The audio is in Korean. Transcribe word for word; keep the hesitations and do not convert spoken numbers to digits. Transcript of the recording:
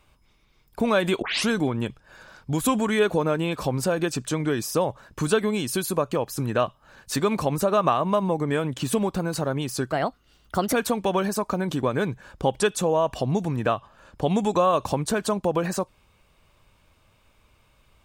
콩 아이디 오칠구오님. 무소불위의 권한이 검사에게 집중돼 있어 부작용이 있을 수밖에 없습니다. 지금 검사가 마음만 먹으면 기소 못하는 사람이 있을까요? 검찰청법을 해석하는 기관은 법제처와 법무부입니다. 법무부가 검찰청법을 해석